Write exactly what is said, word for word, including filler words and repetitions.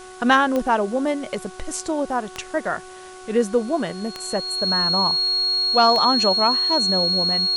A man without a woman is a pistol without a trigger. It is the woman that sets the man off. Well, Enjolras has no woman.